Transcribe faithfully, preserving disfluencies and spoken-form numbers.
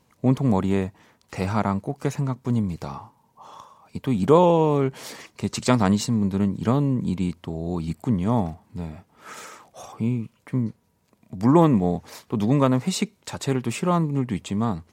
온통 머리에 대하랑 꽃게 생각뿐입니다. 또 이럴 직장 다니시는 분들은 이런 일이 또 있군요. 네, 이 좀 물론 뭐 또 누군가는 회식 자체를 또 싫어하는 분들도 있지만